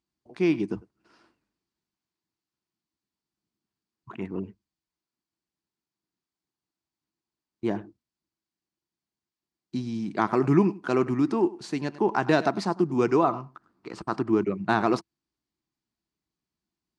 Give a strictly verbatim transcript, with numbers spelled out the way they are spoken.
Oke gitu. Oke boleh. Iya. I ah, kalau dulu kalau dulu tuh seingetku ada tapi satu dua doang, kayak satu dua doang. Nah kalau